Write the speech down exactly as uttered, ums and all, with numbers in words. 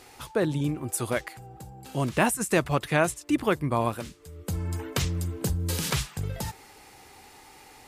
nach Berlin und zurück. Und das ist der Podcast Die Brückenbauerin.